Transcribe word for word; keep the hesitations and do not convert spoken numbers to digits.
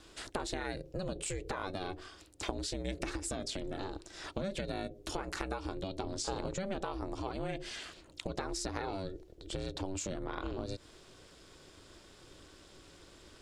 到现在那么巨大的同性恋大社群了，嗯、我就觉得突然看到很多东西，嗯、我觉得没有到很好，因为我当时还有就是同学嘛，嗯、或者